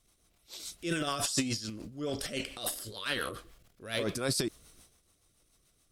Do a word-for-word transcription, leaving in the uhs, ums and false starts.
in an off season will take a flyer, right? Right. Did I say